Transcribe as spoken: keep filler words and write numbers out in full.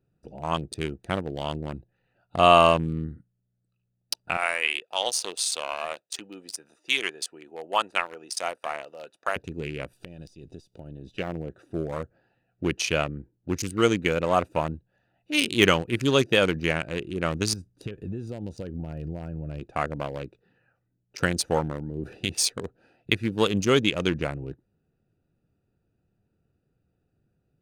long too, kind of a long one. Um, I also saw two movies at the theater this week. Well, one's not really sci-fi, although it's practically a fantasy at this point, is John Wick four, which um, which was really good, a lot of fun. You know, if you like the other, you know, this is this is almost like my line when I talk about like Transformer movies. Or if you've enjoyed the other John Wick